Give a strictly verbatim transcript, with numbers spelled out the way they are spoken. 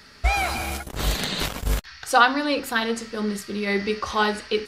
So I'm really excited to film this video because it's